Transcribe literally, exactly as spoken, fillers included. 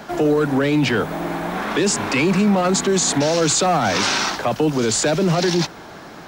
Ford Ranger. This dainty monster's smaller size, coupled with a seven hundred